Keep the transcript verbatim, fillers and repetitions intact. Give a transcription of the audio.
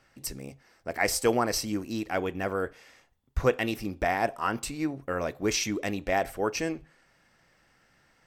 to me. Like, I still want to see you eat. I would never put anything bad onto you or like wish you any bad fortune.